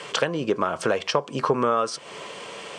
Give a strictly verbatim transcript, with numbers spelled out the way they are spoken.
Trendy, gib mal vielleicht Shop, E-Commerce.